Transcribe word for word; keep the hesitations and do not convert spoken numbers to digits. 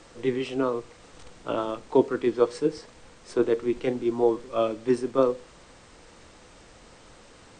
divisional uh, cooperative offices so that we can be more uh, visible